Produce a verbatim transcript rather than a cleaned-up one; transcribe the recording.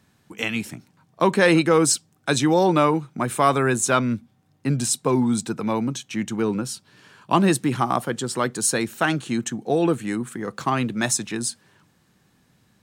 Anything. Okay, he goes, as you all know, my father is, um, indisposed at the moment due to illness. On his behalf, I'd just like to say thank you to all of you for your kind messages